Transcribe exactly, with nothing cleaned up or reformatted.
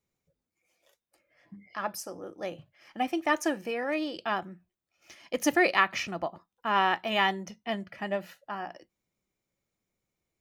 Absolutely. And I think that's a very, um it's a very actionable, uh, and and kind of, uh